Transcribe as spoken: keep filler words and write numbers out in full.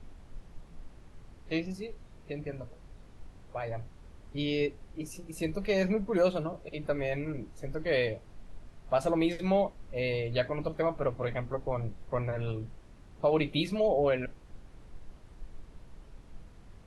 Sí, sí, sí, sí entiendo. Vaya. Y, y, si- y siento que es muy curioso, ¿no? Y también siento que pasa lo mismo eh, ya con otro tema, pero por ejemplo con, con el favoritismo o el